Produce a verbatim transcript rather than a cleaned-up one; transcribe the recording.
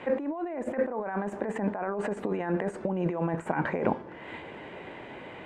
El objetivo de este programa es presentar a los estudiantes un idioma extranjero.